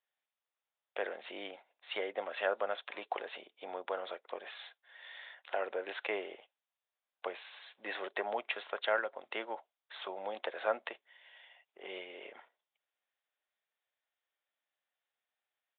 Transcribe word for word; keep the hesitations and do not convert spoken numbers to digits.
pero en sí, sí hay demasiadas buenas películas y, y muy buenos actores. La verdad es que, pues, disfruté mucho esta charla contigo, estuvo muy interesante. Eh,